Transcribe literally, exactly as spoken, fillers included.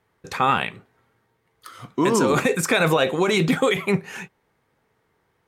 time. Ooh. And so it's kind of like, what are you doing?